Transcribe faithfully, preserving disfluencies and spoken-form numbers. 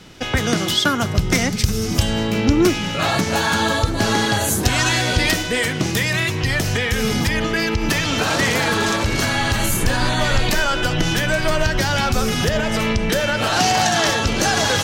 Little son of a bitch. Mm-hmm.